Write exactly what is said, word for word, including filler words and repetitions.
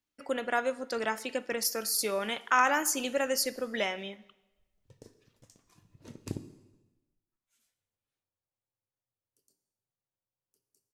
Dopo alcune prove fotografiche per estorsione, Alan si libera dai suoi problemi.